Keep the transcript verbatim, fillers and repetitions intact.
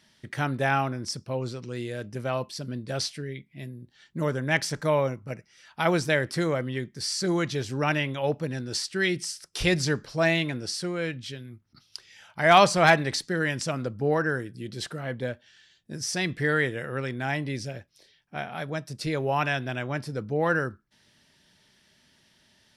to come down and supposedly uh, develop some industry in northern Mexico. But I was there too. I mean, you, the sewage is running open in the streets. Kids are playing in the sewage. And I also had an experience on the border. You described uh, the same period, early nineties. I, I went to Tijuana and then I went to the border.